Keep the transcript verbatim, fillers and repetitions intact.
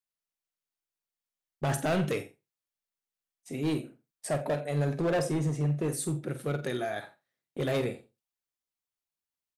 Bastante, sí. O sea, cua- en la altura sí se siente súper fuerte la, el aire.